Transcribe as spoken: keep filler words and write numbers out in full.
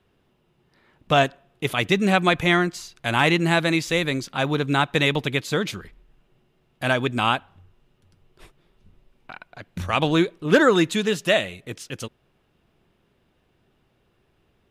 But if I didn't have my parents and I didn't have any savings, I would have not been able to get surgery. And I would not, I probably, literally to this day, it's it's a